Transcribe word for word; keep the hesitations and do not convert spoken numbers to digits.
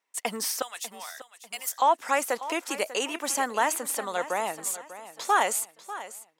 And so much more. And it's all priced at fifty to eighty percent less than similar brands. Plus,